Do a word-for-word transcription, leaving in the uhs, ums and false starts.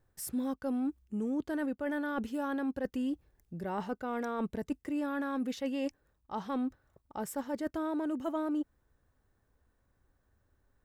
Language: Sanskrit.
अस्माकं नूतनविपणनाभियानं प्रति ग्राहकाणां प्रतिक्रियाणां विषये अहम् असहजताम् अनुभवामि।